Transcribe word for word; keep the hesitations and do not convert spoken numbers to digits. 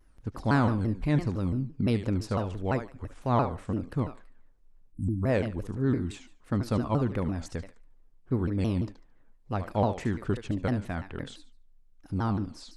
The clown and pantaloon made themselves white with flour from the cook, red with rouge from some other domestic, who remained, like all true Christian benefactors, anonymous.